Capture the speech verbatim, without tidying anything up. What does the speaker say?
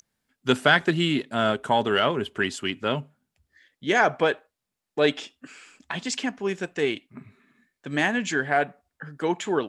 The fact that he uh, called her out is pretty sweet, though. Yeah, but like, I just can't believe that they, the manager had her go to her